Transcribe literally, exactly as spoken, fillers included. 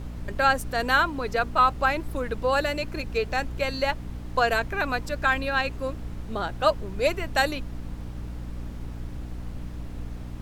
धाकटो आसतना म्हज्या बापायन फुटबॉल आनी क्रिकेटांत केल्ल्या पराक्रमाच्यो काणयो आयकूंक म्हाका उमेद येताली.